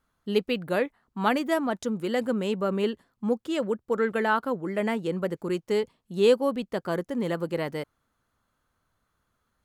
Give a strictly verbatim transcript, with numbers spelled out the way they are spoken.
லிபிட்கள் மனித மற்றும் விலங்கு மெய்பமில் முக்கிய உட்பொருள்களாக உள்ளன என்பது குறித்து ஏகோபித்த கருத்து நிலவுகிறது.